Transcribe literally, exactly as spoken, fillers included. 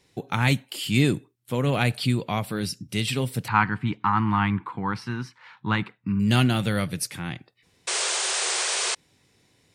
I Q. Photo I Q offers digital photography online courses like none other of its kind.